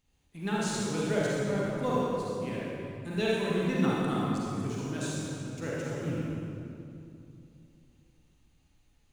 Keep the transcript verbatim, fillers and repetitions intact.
Ignacio was dressed in private clothes, yet, and therefore he did not come as the official messenger of the treacherous.